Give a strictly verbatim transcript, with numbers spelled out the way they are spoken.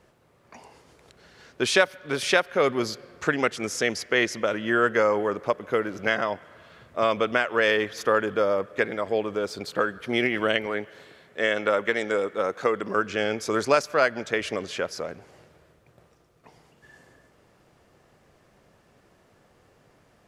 The chef, the chef code was pretty much in the same space about a year ago where the Puppet code is now. Um, but Matt Ray started uh, getting a hold of this and started community wrangling and uh, getting the uh, code to merge in. So there's less fragmentation on the chef side.